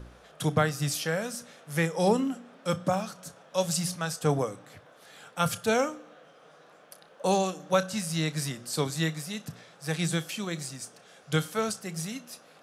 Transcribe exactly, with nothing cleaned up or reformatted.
to buy these shares, they own a part of this masterwork. After, or what is the exit? So the exit, there is a few exits. The first exit